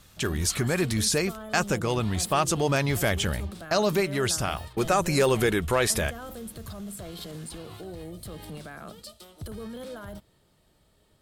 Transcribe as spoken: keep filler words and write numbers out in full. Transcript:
is committed to safe, ethical, and responsible manufacturing. Elevate your style without the elevated price tag. Delve into the conversations you're all talking about. The Woman Alive